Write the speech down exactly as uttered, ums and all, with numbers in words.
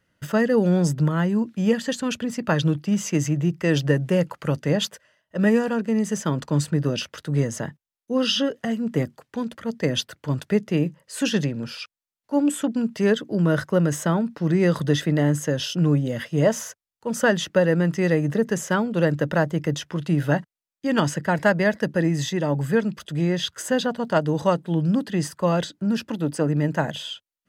Feira onze de maio, e estas são as principais notícias e dicas da DECO Proteste, a maior organização de consumidores portuguesa. Hoje, em deco ponto proteste ponto pt, sugerimos como submeter uma reclamação por erro das finanças no I R S, conselhos para manter a hidratação durante a prática desportiva e a nossa carta aberta para exigir ao governo português que seja adotado o rótulo Nutri-Score nos produtos alimentares.